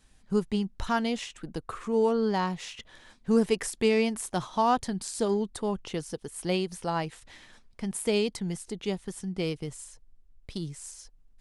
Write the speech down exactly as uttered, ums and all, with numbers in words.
who have been punished with the cruel lash, who have experienced the heart and soul tortures of a slave's life, can say to Mister Jefferson Davis, peace.